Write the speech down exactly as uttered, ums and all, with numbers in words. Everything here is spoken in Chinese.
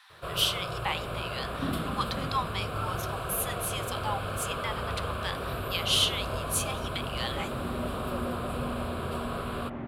是一百亿美元。如果推动美国从四 G 走到五 G， 那它的成本也是一千亿美元来